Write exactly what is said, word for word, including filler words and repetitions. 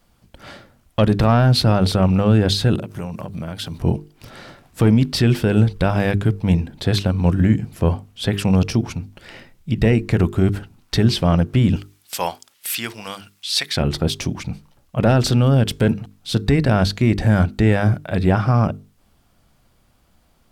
Og det drejer sig altså om noget, jeg selv er blevet opmærksom på. For i mit tilfælde, der har jeg købt min Tesla Model Y for seks hundrede tusind. I dag kan du købe tilsvarende bil for fire hundrede seksoghalvtreds tusind. Og der er altså noget af et spænd. Så det, der er sket her, det er, at jeg har